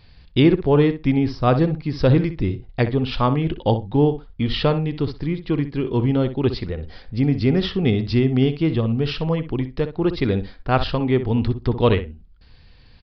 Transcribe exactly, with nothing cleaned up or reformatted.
এরপরে তিনি সাজন কি সাহেলিতে একজন স্বামীর অজ্ঞ ঈর্ষান্বিত স্ত্রীর চরিত্রে অভিনয় করেছিলেন, যিনি জেনে শুনে যে মেয়েকে জন্মের সময় পরিত্যাগ করেছিলেন তার সঙ্গে বন্ধুত্ব করেন।